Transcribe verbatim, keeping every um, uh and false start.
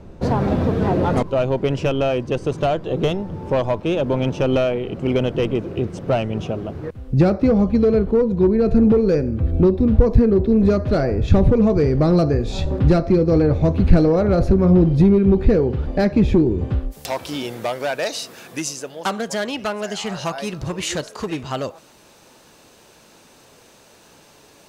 So I hope inshallah it's just a start again for hockey এবং inshallah it will gonna take it, its prime inshallah. জাতীয় hockey দলের coach Gobinathan বললেন, নতুন পথে নতুন যাত্রায় সফল হবে বাংলাদেশ। জাতীয় দলের হকি খেলোয়াড় রাসেল মাহমুদ জিমির মুখেও একই সুর। আমরা জানি বাংলাদেশের হকির ভবিষ্যৎ খুবই ভালো।